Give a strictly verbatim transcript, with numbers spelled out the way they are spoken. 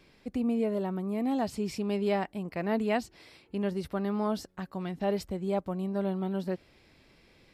Siete y media de la mañana, a las seis y media en Canarias, y nos disponemos a comenzar este día poniéndolo en manos del